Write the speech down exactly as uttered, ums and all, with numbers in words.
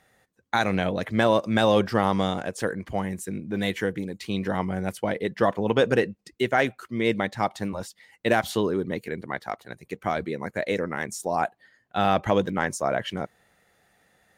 I don't know, like mel- melodrama at certain points and the nature of being a teen drama. And that's why it dropped a little bit. But it, if I made my top ten list, it absolutely would make it into my top ten. I think it'd probably be in like that eight or nine slot, uh, probably the nine slot, actually. Not.